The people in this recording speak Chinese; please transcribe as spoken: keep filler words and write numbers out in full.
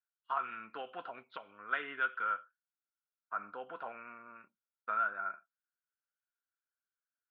很多不同种类的歌，很多不同怎么讲，